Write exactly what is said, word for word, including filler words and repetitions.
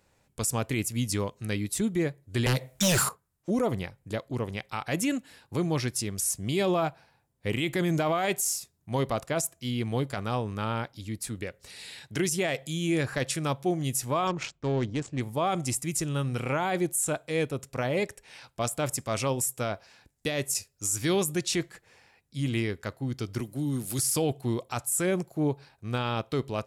посмотреть видео на YouTube для их уровня, для уровня А один, вы можете им смело рекомендовать мой подкаст и мой канал на YouTube. Друзья, и хочу напомнить вам, что если вам действительно нравится этот проект, поставьте, пожалуйста, пять звездочек или какую-то другую высокую оценку на той платформе,